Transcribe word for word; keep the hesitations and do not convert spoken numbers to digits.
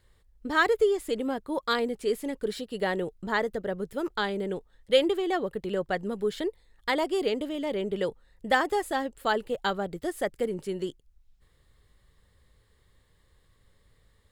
భారతీయ సినిమాకు ఆయన చేసిన కృషికి గాను భారత ప్రభుత్వం ఆయనను రెండువేల ఒకటిలో పద్మభూషణ్, అలాగే రెండువేల రెండులో దాదాసాహెబ్ ఫాల్కే అవార్డుతో సత్కరించింది.